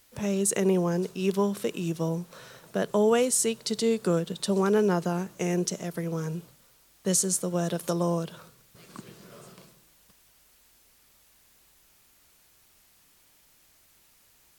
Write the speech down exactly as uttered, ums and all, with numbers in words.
Pays anyone evil for evil, but always seek to do good to one another and to everyone. This is the word of the Lord.